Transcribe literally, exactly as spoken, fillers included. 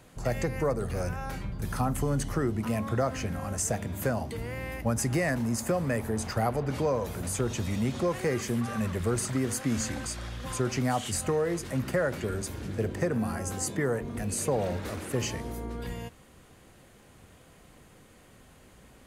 Eclectic Brotherhood, the Confluence crew began production on a second film. Once again, these filmmakers traveled the globe in search of unique locations and a diversity of species, searching out the stories and characters that epitomize the spirit and soul of fishing.